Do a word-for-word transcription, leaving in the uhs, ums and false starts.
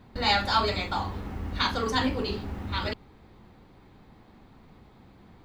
แล้วจะเอายังไงต่อหาโซลูชันให้กูดิหาไม่